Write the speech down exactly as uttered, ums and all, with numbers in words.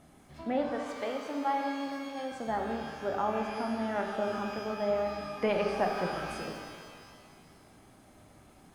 made the space inviting in here so that we would always come there or feel comfortable there. They accept differences.